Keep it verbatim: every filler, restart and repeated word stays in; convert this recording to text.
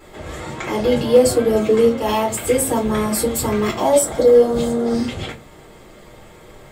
Tadi dia sudah beli K F C sama sup sama es krim.